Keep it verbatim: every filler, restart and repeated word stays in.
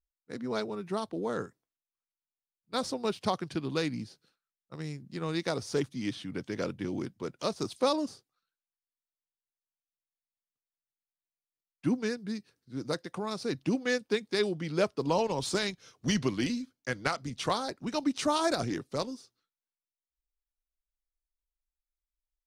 maybe you might want to drop a word. Not so much talking to the ladies. I mean, you know, they got a safety issue that they got to deal with. But us as fellas, do men be, like the Quran said, do men think they will be left alone on saying we believe and not be tried? We're going to be tried out here, fellas.